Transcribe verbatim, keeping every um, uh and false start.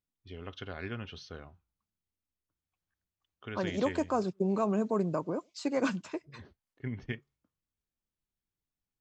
이제 연락처를 알려는 줬어요. 그래서 아니, 이제 이렇게까지 공감을 해버린다고요? 시객한테? 근데